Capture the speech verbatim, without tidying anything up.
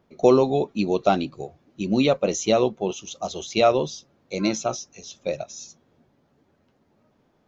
ecólogo y botánico, y muy apreciado por sus asociados en esas esferas.